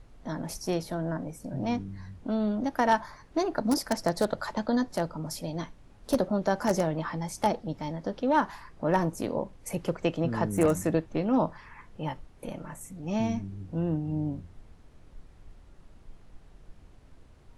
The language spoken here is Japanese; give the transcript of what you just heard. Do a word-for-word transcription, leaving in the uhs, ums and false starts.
あのシチュエーションなんですよね。うん、うん、だから何かもしかしたらちょっと硬くなっちゃうかもしれない。けど本当はカジュアルに話したいみたいな時は、ランチを積極的に活用するっていうのをやってますね。うんうん